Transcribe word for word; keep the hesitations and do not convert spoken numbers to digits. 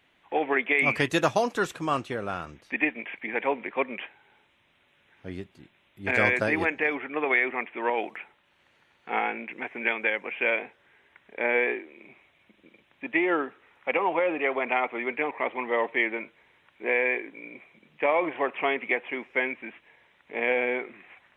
over a gate. Okay, did the hunters come onto your land? They didn't, because I told them they couldn't. Oh, you, you don't uh, they you... went out another way out onto the road and met them down there. But uh, uh, the deer, I don't know where the deer went after. They went down across one of our fields, and uh, dogs were trying to get through fences. Uh,